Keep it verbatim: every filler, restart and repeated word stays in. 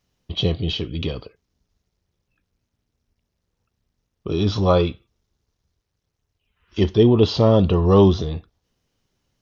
championship together. But it's like, if they would have signed DeRozan